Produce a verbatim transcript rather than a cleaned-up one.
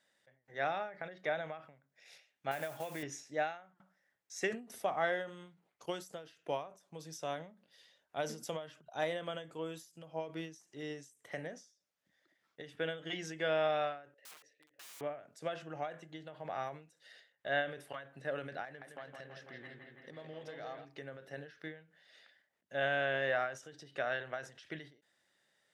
Ja, kann ich gerne machen. Meine Hobbys, ja, sind vor allem größtenteils Sport, muss ich sagen. Also zum Beispiel eine meiner größten Hobbys ist Tennis. Ich bin ein riesiger Tennisliebhaber. Zum Beispiel heute gehe ich noch am Abend äh, mit Freunden te- oder mit einem Freund Tennis spielen. Immer Montagabend gehen wir mit Tennis spielen. Äh, ja, ist richtig geil. Weiß nicht, spiele ich.